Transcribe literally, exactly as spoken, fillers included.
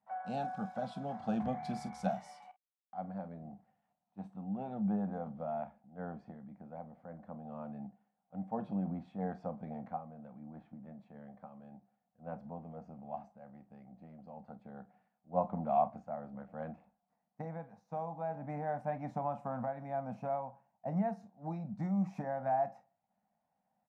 and Professional Playbook to Success. I'm having just a little bit of uh, nerves here because I have a friend coming on, and unfortunately we share something in common that we wish we didn't share in common, and that's both of us have lost everything. James Altucher, welcome to Office Hours, my friend. David, so glad to be here. Thank you so much for inviting me on the show. And yes, we do share that.